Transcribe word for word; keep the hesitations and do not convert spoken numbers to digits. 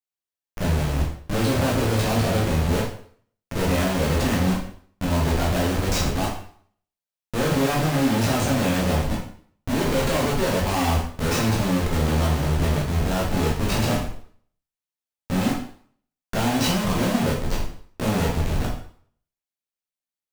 嗯，我就在这个小小的点播，这点我的建议，希望给大家一个启发。我主要从以下三点来讲，如果照着做的话，我相信可以让我们变得更加有夫妻相。一，感情和睦的夫妻，跟我不一样。